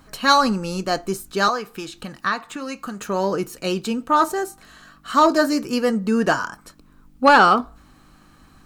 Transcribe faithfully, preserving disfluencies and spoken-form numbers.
telling me that this jellyfish can actually control its aging process. How does it even do that? Well,